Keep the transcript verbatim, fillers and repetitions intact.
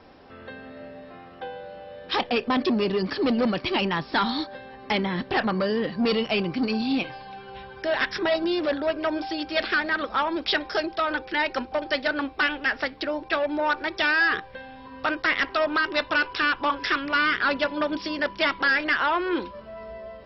hai ai ban cho mì rừng không mình luôn mà thế ngày nào xó ai nà prep mà mơ mì rừng ai đừng cái ní cứ ác mê nhi vừa lui nông xì tiết hai năm lực ôm xem khơi to nặc này cầm bông tay do nông băng đã sạch trục trâu mọt na cha bàn tay tô mát về prap thà bong khăm la ao dòng nông xì nập chạp bài na ông